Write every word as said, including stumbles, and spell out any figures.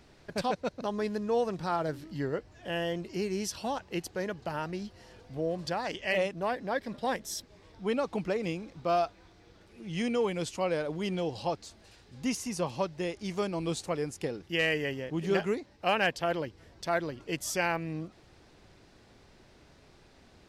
top, I mean, the northern part of Europe, and it is hot. It's been a balmy, warm day, and, and no, no complaints. We're not complaining, but you know, in Australia, we know hot. This is a hot day, even on Australian scale. Yeah, yeah, yeah. Would you no, agree? Oh no, totally, totally. It's um.